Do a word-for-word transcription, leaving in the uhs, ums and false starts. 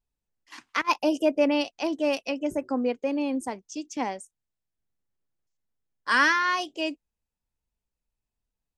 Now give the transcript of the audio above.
Ah, el que tiene, el que, el que se convierten en salchichas. Ay, qué,